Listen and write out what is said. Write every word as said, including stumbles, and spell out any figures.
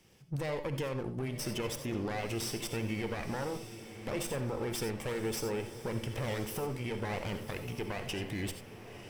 Though again, we'd suggest the larger sixteen gigabyte model, based on what we've seen previously when comparing four gigabyte and eight gigabyte G P Us.